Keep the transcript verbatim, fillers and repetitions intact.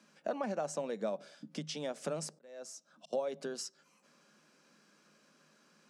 Era uma redação legal, que tinha France Press, Reuters.